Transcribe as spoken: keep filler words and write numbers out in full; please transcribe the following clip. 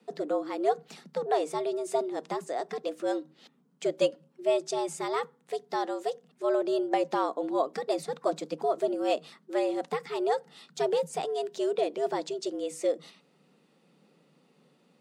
thủ đô hai nước, thúc đẩy giao lưu nhân dân, hợp tác giữa các địa phương. Chủ tịch Vyacheslav Viktorovich Volodin bày tỏ ủng hộ các đề xuất của Chủ tịch Quốc hội Vương Đình Huệ về hợp tác hai nước, cho biết sẽ nghiên cứu để đưa vào chương trình nghị sự